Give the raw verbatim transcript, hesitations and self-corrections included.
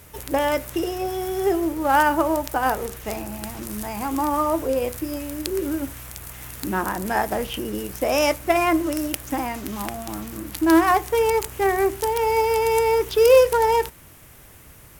But you, I hope I'll send them all with you. My mother, she sits and weeps and mourns. My sister said she's left